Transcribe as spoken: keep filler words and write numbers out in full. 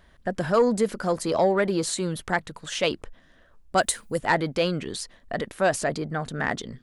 that the whole difficulty already assumes practical shape, but with added dangers that at first I did not imagine.